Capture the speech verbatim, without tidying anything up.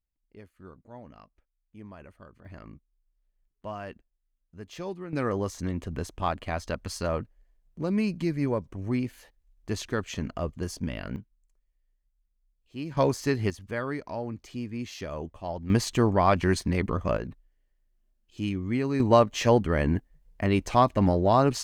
if you're a grown-up, you might have heard from him. But the children that are listening to this podcast episode, let me give you a brief description of this man. He hosted his very own T V show called Mister Rogers' Neighborhood. He really loved children, and he taught them a lot of